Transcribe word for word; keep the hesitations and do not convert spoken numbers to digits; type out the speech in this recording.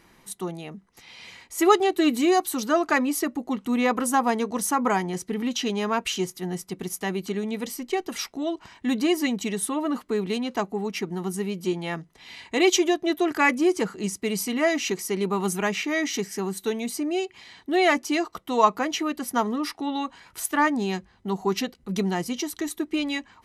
Эстонии. Сегодня эту идею обсуждала комиссия по культуре и образованию Горсобрания с привлечением общественности, представителей университетов, школ, людей, заинтересованных в появлении такого учебного заведения. Речь идет не только о детях из переселяющихся либо возвращающихся в Эстонию семей, но и о тех, кто оканчивает основную школу в стране, но хочет в гимназической ступени